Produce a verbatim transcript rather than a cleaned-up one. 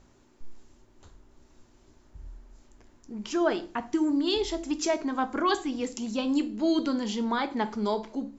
джой а ты умеешь отвечать на вопросы если я не буду нажимать на кнопку